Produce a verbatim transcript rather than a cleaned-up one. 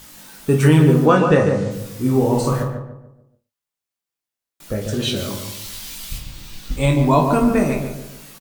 the dream that one day we will also have. Back to the show. And welcome back